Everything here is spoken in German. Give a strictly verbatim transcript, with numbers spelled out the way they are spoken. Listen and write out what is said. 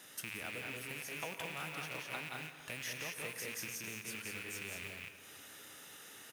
Ja, aber du fängst automatisch auch an, dein Stoffwechselsystem zu reduzieren.